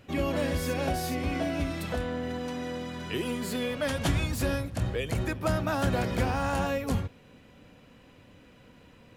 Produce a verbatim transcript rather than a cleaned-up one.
Yo necesito. Y si me dicen, venite pa' Maracaibo,